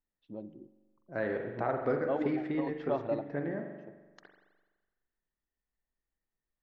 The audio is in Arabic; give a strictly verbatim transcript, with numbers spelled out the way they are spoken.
اسمها ايوه، انت عارف بقى اول في في اول نيد فور شهر ولا سبيد حاجه. تانية. مش فاكر.